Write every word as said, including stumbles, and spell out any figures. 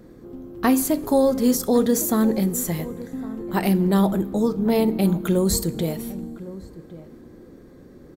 Isaac called his oldest son and said, I am now an old man and close to death.